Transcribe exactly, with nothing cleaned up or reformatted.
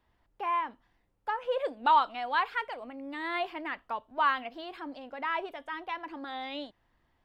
แก้มก็พี่ถึงบอกไงว่าถ้าเกิดว่ามันง่ายถนัดก๊อปวางนะพี่ทำเองก็ได้พี่จะจ้างแก้มมาทำไม